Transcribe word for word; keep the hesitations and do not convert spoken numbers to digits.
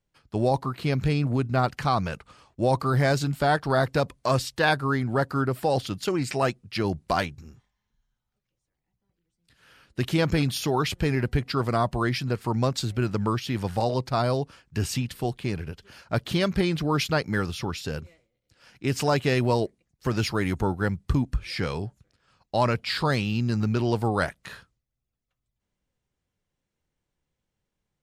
The Walker campaign would not comment. Walker has, in fact, racked up a staggering record of falsehood, so he's like Joe Biden. The campaign source painted a picture of an operation that for months has been at the mercy of a volatile, deceitful candidate. A campaign's worst nightmare, the source said. It's like a, well, for this radio program, poop show on a train in the middle of a wreck.